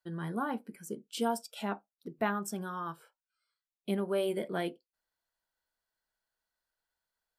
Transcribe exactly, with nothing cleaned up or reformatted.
in my life because it just kept bouncing off in a way that like